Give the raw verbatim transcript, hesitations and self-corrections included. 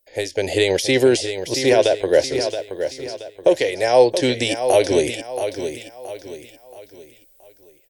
He's been hitting receivers. We'll see how that progresses. Okay, now to the ugly, ugly, ugly, ugly.